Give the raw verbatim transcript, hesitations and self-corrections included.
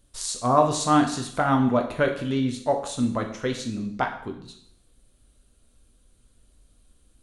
Other sciences found, like Hercules' oxen, by tracing them backwards.